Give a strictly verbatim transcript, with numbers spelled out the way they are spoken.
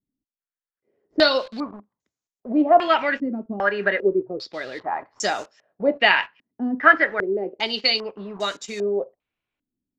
So w we have a lot more to say about quality, but it will be post spoiler tag. So with that, uh, content warning, Meg, anything you want to